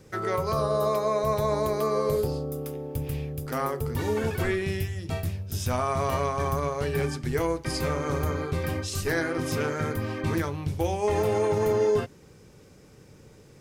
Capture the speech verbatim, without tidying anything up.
Как глупый заяц бьется сердце в нем боль.